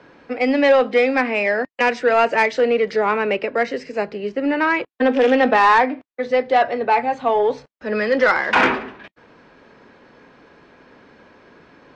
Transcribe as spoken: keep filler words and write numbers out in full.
I'm in the middle of doing my hair, and I just realized I actually need to dry my makeup brushes because I have to use them tonight. I'm going to put them in a bag. They're zipped up and the bag has holes. Put them in the dryer.